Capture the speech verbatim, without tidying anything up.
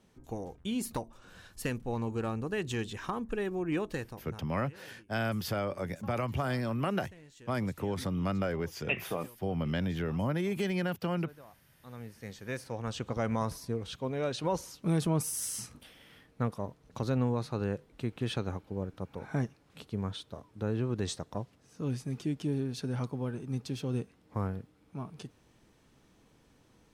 こうイースト先方のグラウンドでじゅうじはんプレーボール予定と for tomorrow. Um, so, okay, but I'm playing on Monday. Playing the course on Monday with a former manager of mine. Are you getting enough time to? 穴水選手です。お話を伺います。よろしくお願いします。お願いします。なんか風の噂で救急車で運ばれたと聞きました。はい、大丈夫でしたか？そうですね。救急車で運ばれ熱中症で。はい。まあ結